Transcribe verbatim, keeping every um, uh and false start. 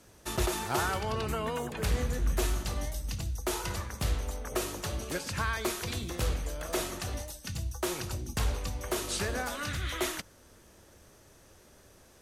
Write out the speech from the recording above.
I wanna know, baby, just how you feel, girl. Mm. Said I